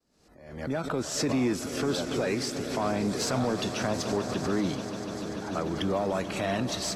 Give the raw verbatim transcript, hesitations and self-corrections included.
Miyako City is the first place to find somewhere to transport debris. I will do all I can to